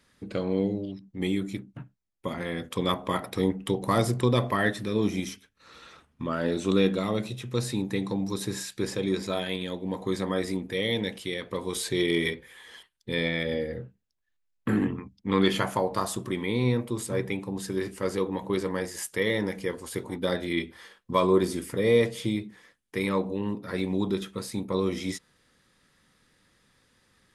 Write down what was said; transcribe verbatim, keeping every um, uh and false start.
Então eu meio que é, tô na, pa- tô, em- tô quase toda a parte da logística. Mas o legal é que, tipo assim, tem como você se especializar em alguma coisa mais interna, que é para você não deixar faltar suprimentos. Aí tem como você fazer alguma coisa mais externa, que é você cuidar de valores de frete. Tem algum, aí muda, tipo assim, para logística.